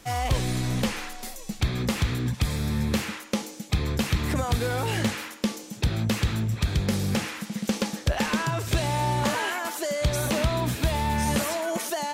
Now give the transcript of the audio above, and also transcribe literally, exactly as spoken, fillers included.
Come on, girl.